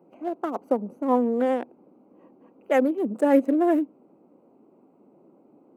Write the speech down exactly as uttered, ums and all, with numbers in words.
แค่ตอบส่งๆอะแกไม่เห็นใจฉันเลย